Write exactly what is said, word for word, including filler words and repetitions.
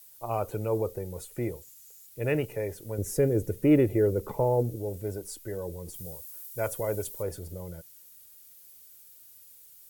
uh, to know what they must feel. In any case, when sin is defeated here, the calm will visit Spira once more. That's why this place is known as